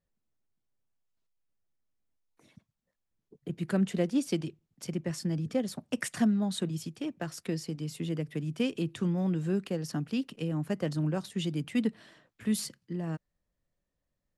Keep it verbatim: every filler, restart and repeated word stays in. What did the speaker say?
Et puis, comme tu l'as dit, c'est des, c'est des personnalités, elles sont extrêmement sollicitées parce que c'est des sujets d'actualité et tout le monde veut qu'elles s'impliquent. Et en fait, elles ont leur sujet d'étude, plus la,